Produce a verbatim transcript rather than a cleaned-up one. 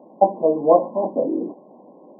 Okay, what happened?